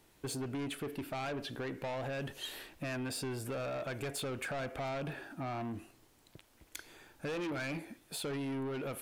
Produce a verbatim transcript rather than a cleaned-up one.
This is the B H fifty-five. It's a great ball head, and this is the a Getzo tripod. Um, anyway, so you would uh,